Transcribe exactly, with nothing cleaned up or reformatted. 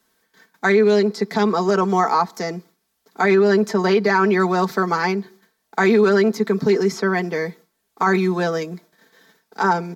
Are you willing to come a little more often? Are you willing to lay down your will for mine? Are you willing to completely surrender? Are you willing? Um,